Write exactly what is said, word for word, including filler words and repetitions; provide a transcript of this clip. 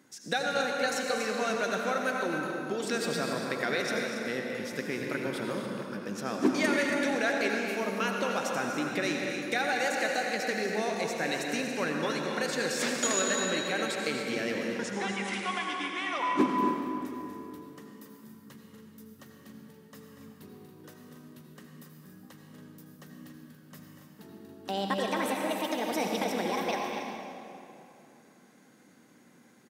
Dándonos el clásico videojuego de plataforma con puzzles, o sea, rompecabezas, eh, este que otra cosa, ¿no? Mal pensado. Y aventura en un formato bastante increíble. Cabe rescatar que este videojuego está en Steam por el módico precio de cinco dólares americanos el día de hoy. ¡Cállese y tome mi dinero! Eh, papi, el cama es un efecto que lo puse de explicar su validad, pero...